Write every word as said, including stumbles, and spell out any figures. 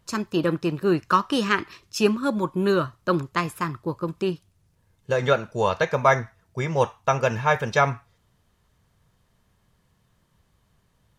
trăm tỷ đồng tiền gửi có kỳ hạn, chiếm hơn một nửa tổng tài sản của công ty. Lợi nhuận của Techcombank quý một tăng gần hai phần trăm.